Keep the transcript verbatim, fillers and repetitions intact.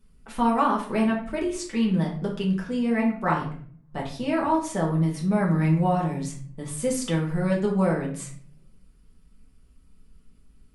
Far off ran a pretty streamlet looking clear and bright, but here also in its murmuring waters the sister heard the words,